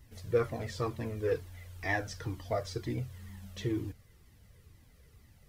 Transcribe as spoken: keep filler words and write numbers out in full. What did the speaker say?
It's definitely something that adds complexity to